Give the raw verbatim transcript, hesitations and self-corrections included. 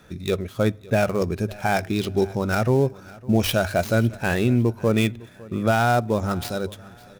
یا میخواید در رابطه تغییر بکنه رو مشخصا تعیین بکنید و با همسرتون